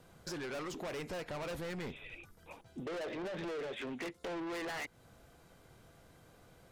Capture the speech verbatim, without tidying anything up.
celebrar los cuarenta de Cámara F M. Voy a hacer una celebración de todo el año.